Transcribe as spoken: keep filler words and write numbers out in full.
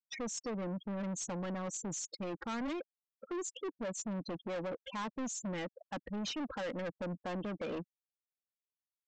interested in hearing someone else's take on it, please keep listening to hear what Kathy Smith, a patient partner from Thunder Bay,